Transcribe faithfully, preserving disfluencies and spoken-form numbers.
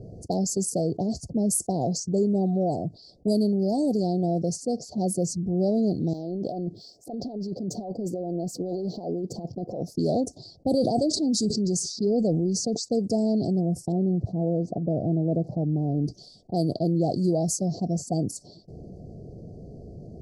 spouses say, ask my spouse, they know more. When in reality, I know the six has this brilliant mind, and sometimes you can tell because they're in this really highly technical field, but at other times you can just hear the research they've done and the refining powers of their analytical mind, and, and yet you also have a sense